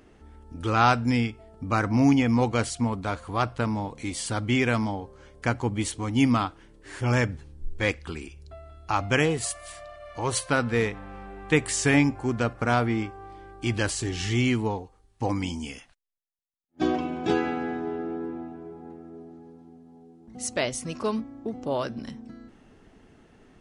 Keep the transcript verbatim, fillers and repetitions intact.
Gladni, bar munje mogasmo da hvatamo i sabiramo, kako bismo njima hleb pekli. A Brest ostade tek senku da pravi i da se živo pominje. S pesnikom u podne.